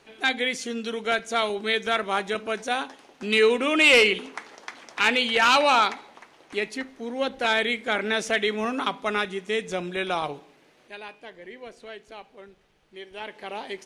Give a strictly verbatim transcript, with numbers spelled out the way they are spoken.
रत्नागिरी सिंधुदुर्गाचा उमेदवार भाजपचा निवडून येईल आणि यावा याची पूर्वतयारी करण्यासाठी म्हणून आपण आज इथे जमलेलो आहोत. त्याला आता घरी बसवायचा आपण निर्धार करा. एक